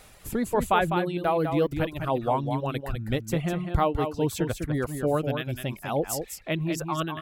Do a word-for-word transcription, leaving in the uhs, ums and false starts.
Three, four, five million dollar deal, depending on how long you want to commit to him. Probably closer to three or four than anything else. And he's on an